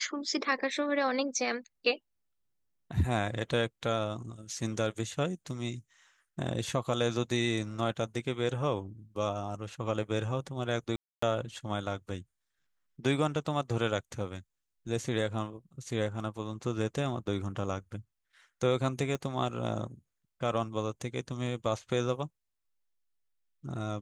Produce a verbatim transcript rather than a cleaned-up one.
শুনছি ঢাকা শহরে অনেক জ্যাম থাকে। হ্যাঁ, এটা একটা চিন্তার বিষয়। তুমি আহ, সকালে যদি নয়টার দিকে বের হও বা আরো সকালে বের হও, তোমার এক দুই ঘন্টা সময় লাগবেই। দুই ঘন্টা তোমার ধরে রাখতে হবে যে চিড়িয়াখানা চিড়িয়াখানা পর্যন্ত যেতে আমার দুই ঘন্টা লাগবে। তো এখান থেকে তোমার আহ, কারওয়ান বাজার থেকে তুমি বাস পেয়ে যাবা।